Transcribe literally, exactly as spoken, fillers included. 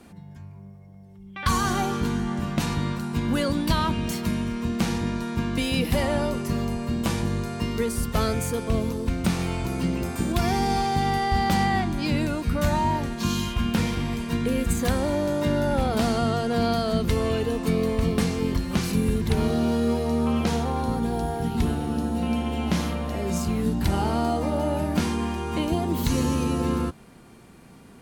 I will not be held responsible when you crash. It's unavoidable. You don't wanna hear as you cower in fear.